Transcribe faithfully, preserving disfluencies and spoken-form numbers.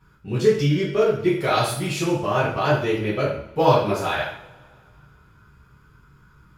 مجھے T V پر "دی Cosby شو" بار بار دیکھنے پر بہت مزہ آیا۔